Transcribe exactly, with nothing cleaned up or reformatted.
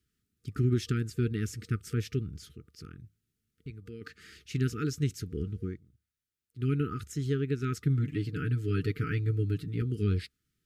Die Grübelsteins würden erst in knapp zwei Stunden zurück sein. Ingeborg schien das alles nicht zu beunruhigen. Die neunundachtzigjährige saß gemütlich in eine Wolldecke eingemummelt in ihrem Rollstuhl.